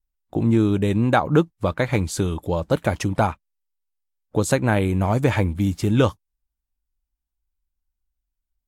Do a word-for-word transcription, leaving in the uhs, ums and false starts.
cũng như đến đạo đức và cách hành xử của tất cả chúng ta. Cuốn sách này nói về hành vi chiến lược.